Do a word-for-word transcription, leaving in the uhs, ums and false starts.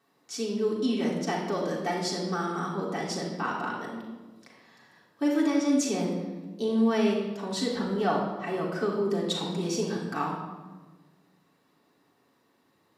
进入一人战斗的单身妈妈或单身爸爸们。恢复单身前，因为同事朋友还有客户的重叠性很高，